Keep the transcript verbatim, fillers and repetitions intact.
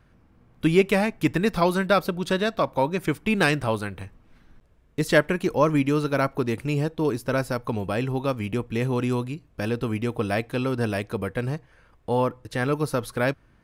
तो ये क्या है, कितने थाउजेंड आपसे पूछा जाए तो आप कहोगे फिफ्टी नाइन थाउजेंड है। इस चैप्टर की और वीडियोस अगर आपको देखनी है तो इस तरह से आपका मोबाइल होगा, वीडियो प्ले हो रही होगी। पहले तो वीडियो को लाइक कर लो, इधर लाइक का बटन है, और चैनल को सब्सक्राइब